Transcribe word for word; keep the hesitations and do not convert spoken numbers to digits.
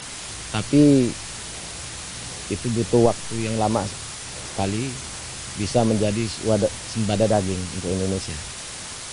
tapi itu butuh waktu yang lama sekali bisa menjadi sembada daging untuk Indonesia.